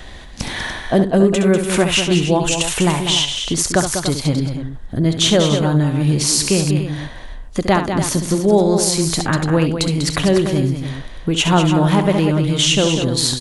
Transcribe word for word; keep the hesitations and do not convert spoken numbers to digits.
An odour of freshly washed flesh disgusted him, and a chill ran over his skin. The dampness of the walls seemed to add weight to his clothing, which hung more heavily on his shoulders.